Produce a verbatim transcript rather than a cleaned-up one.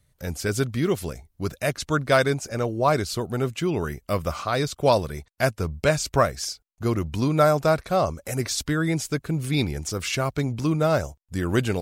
and says it beautifully with expert guidance and a wide assortment of jewelry of the highest quality at the best price. Go to Blue Nile dot com and experience the convenience of shopping Blue Nile, the original